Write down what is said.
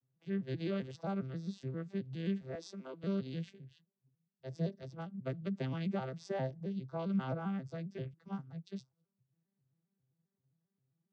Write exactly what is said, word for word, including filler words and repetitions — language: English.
Your video, I just thought him as a super fit dude who has some mobility issues. That's it. That's my, but, but then when he got upset that you called him out on it, it's like, dude, come on, like, just